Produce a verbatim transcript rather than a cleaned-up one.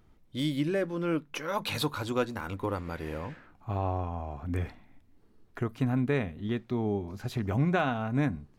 이 십일을 쭉 계속 가져가진 않을 거란 말이에요. 아, 네. 그렇긴 한데 이게 또 사실 명단은